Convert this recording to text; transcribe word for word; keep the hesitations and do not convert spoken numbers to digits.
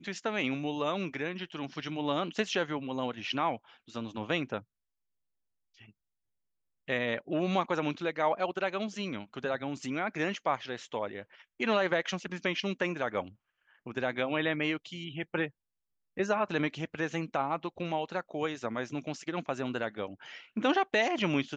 isso também. O Mulan, um grande trunfo de Mulan. Não sei se você já viu o Mulan original, dos anos noventa. É, uma coisa muito legal é o dragãozinho, que o dragãozinho é a grande parte da história. E no live action simplesmente não tem dragão. O dragão, ele é meio que repre... Exato, ele é meio que representado com uma outra coisa, mas não conseguiram fazer um dragão. Então já perde muito